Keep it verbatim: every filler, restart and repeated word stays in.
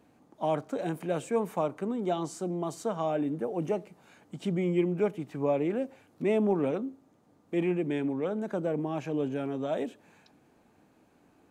artı enflasyon farkının yansınması halinde Ocak iki bin yirmi dört itibariyle memurların, belirli memurların ne kadar maaş alacağına dair